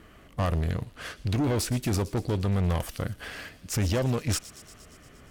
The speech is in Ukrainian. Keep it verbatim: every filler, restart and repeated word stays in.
армію. Друга в світі за покладами нафти. Це явно із